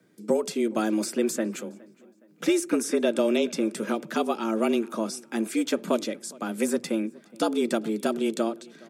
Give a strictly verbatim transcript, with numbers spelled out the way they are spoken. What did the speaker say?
Brought to you by Muslim Central. Please consider donating to help cover our running costs and future projects by visiting w w w dot